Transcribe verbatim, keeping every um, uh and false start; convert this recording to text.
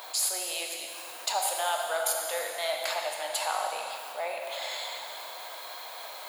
sleeve, you toughen up, rub some dirt in it kind of mentality, right?